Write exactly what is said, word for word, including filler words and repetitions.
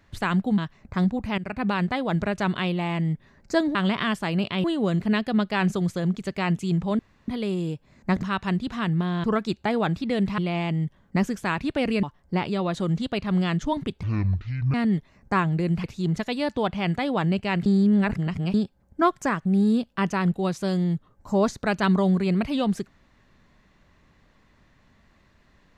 สามกุมภาพันธ์ทั้งผู้แทนรัฐบาลไต้หวันประจำไอร์แลนด์เจิ้งหวางและอาศัยในไอฮุ่ยเหวินคณะกรรมการส่งเสริมกิจการจีนพ้นทะเลนักพาพันธ์ที่ผ่านมาธุรกิจไต้หวันที่เดินทางแลนด์นักศึกษาที่ไปเรียนและเยาวชนที่ไปทำงานช่วงปิดเทอมที่นั่นต่างเดินทางทีมชักเย่อตัวแทนไต้หวันในการกีงัดนักนี้นอกจากนี้อาจารย์กัวเซิงโค้ชประจำโรงเรียนมัธยมศึกษา